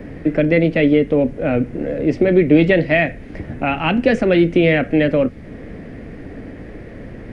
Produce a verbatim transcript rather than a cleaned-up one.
कर देनी चाहिए। तो इसमें भी डिवीज़न है, आप क्या समझती हैं अपने तौर